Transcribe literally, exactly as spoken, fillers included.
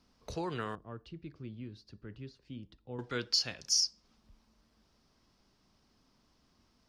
Corner are typically used to produce feet or birds' heads.